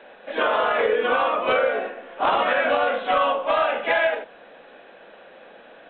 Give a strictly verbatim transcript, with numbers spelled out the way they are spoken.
Joyeux Noël avec le champagne.